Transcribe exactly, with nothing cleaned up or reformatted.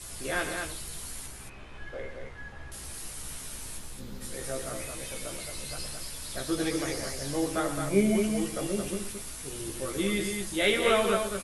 Piano. Pues, pues. Exactamente, exactamente. Ya tú tienes que imaginar. A mí me gusta mucho, me gusta mucho. Y por ahí. Y ahí va la otra.